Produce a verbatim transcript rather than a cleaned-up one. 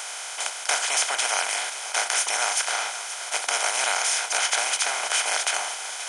Tak niespodziewanie, tak znienacka, odbywa nieraz ze szczęściem lub śmiercią.